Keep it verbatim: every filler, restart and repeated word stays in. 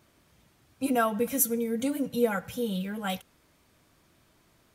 you know, because when you're doing E R P, you're like,